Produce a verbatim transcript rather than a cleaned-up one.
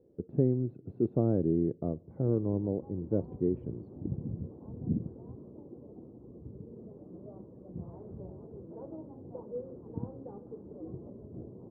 the Thames Society of Paranormal Investigations.